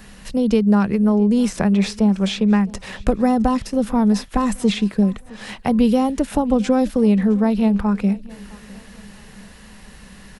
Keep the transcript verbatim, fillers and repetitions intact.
Daphne did not in the least understand what she meant, but ran back to the farm as fast as she could, and began to fumble joyfully in her right-hand pocket.